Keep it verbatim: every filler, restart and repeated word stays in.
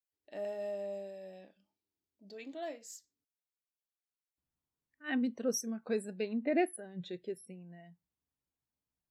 é, do inglês. Ah, me trouxe uma coisa bem interessante aqui, assim, né?